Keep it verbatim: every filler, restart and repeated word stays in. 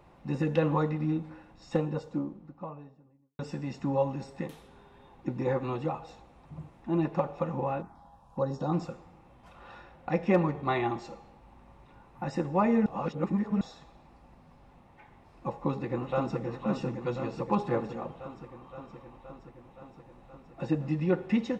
They said, then why did you send us to the college and universities to all this thing if they have no jobs? And I thought for a while, what is the answer? I came with my answer. I said, why are you? Of course, they cannot answer this question because you're supposed to have a job. I said, did your teacher